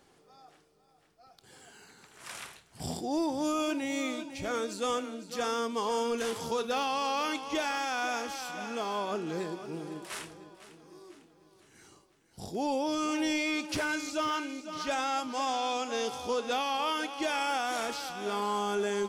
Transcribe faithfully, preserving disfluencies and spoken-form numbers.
خونی که از آن جمال خدا گشت لاله بود، خونی که از آن جمال خدا گشت لاله